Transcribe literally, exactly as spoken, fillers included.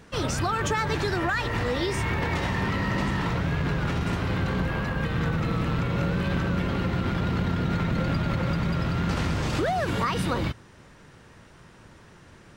Hey, slower traffic to the right, please. Woo, nice one.